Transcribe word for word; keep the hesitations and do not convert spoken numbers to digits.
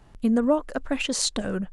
In the rock a precious stone,